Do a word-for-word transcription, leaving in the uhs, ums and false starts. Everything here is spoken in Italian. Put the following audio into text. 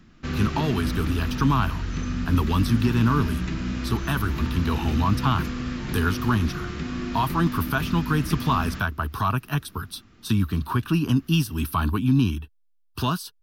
can always go the extra mile, and the ones who get in early so everyone can go home on time. There's Grainger, offering professional-grade supplies backed by product experts so you can quickly and easily find what you need. Plus,